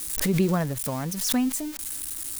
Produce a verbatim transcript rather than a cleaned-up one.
Could he be one of the thorns of Swainson?